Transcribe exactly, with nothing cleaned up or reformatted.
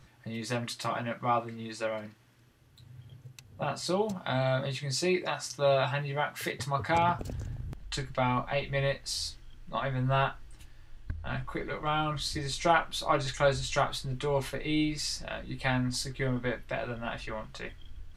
and use them to tighten it rather than use their own. That's all. Uh, as you can see, that's the handy rack fit to my car. Took about eight minutes, not even that. Uh, quick look round, see the straps. I just close the straps in the door for ease. Uh, you can secure them a bit better than that if you want to.